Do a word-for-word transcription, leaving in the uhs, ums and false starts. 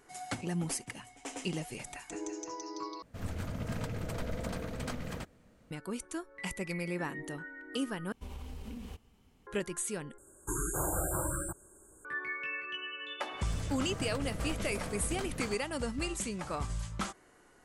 la música y la fiesta. Me acuesto hasta que me levanto. Ébano. Protección. Unite a una fiesta especial este verano dos mil cinco.